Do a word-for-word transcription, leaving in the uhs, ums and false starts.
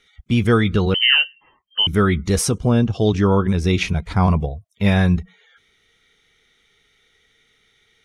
be very deliberate, be very disciplined, hold your organization accountable. And